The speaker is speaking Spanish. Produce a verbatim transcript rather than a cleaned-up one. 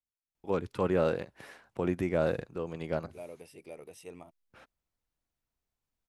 Un poco de la historia de política de Dominicana. Claro que sí, claro que sí, hermano.